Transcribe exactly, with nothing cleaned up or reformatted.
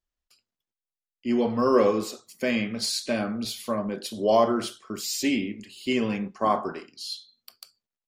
Iwamuro's fame stems from its water's perceived healing properties.